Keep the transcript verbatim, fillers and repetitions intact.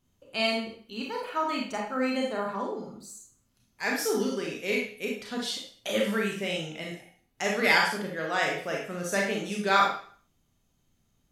and even how they decorated their homes. Absolutely. It it touched everything and every aspect of your life. Like, from the second you got